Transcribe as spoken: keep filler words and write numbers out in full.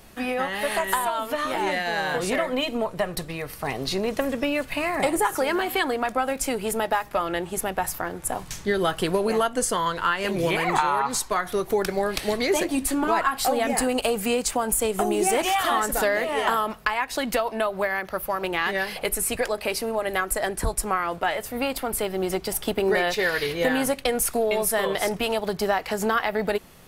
You, but that's um, so valuable. Yeah. Well, you don't need more, them to be your friends. You need them to be your parents. Exactly, and my family. My brother, too. He's my backbone, and he's my best friend, so. You're lucky. Well, we yeah. love the song, I Am Woman, yeah. Jordan Sparks. We look forward to more, more music. Thank you. Tomorrow, what? actually, oh, I'm yeah. doing a V H one Save the oh, Music yeah, yeah. concert. Yeah. Um, I actually don't know where I'm performing at. Yeah. It's a secret location. We won't announce it until tomorrow, but it's for V H one Save the Music, just keeping Great the, charity, yeah. the music in schools, in schools. And, and being able to do that, because not everybody